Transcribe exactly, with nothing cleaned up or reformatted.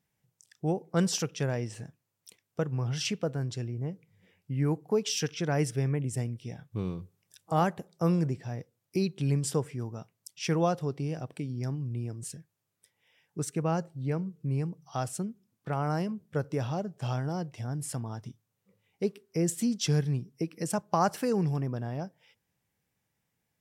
वो अनस्ट्रक्चराइज है, पर महर्षि पतंजलि ने योग को एक स्ट्रक्चराइज वे में डिजाइन किया। hmm. आठ अंग दिखाए, एट लिम्स ऑफ योगा। शुरुआत होती है आपके यम नियम से, उसके बाद यम नियम आसन प्राणायाम प्रत्याहार धारणा ध्यान समाधि। एक ऐसी जर्नी, एक ऐसा पाथवे उन्होंने बनाया